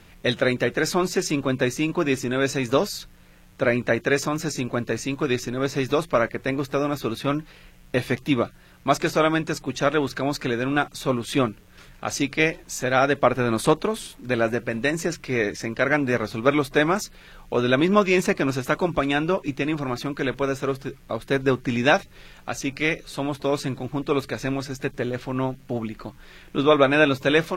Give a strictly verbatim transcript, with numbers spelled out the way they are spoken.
El treinta y tres once, cincuenta y cinco, diecinueve sesenta y dos, treinta y tres once, cincuenta y cinco, diecinueve sesenta y dos, para que tenga usted una solución efectiva. Más que solamente escucharle, buscamos que le den una solución. Así que será de parte de nosotros, de las dependencias que se encargan de resolver los temas, o de la misma audiencia que nos está acompañando y tiene información que le puede ser a usted, a usted de utilidad. Así que somos todos en conjunto los que hacemos este teléfono público. Luz Balvanera en los teléfonos.